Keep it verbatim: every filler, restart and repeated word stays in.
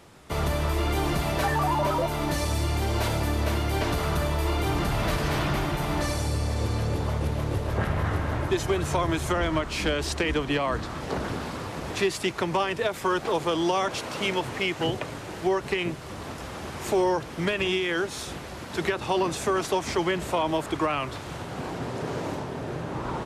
This wind farm is very much uh, state-of-the-art. It is the combined effort of a large team of people working for many years to get Holland's first offshore wind farm off the ground.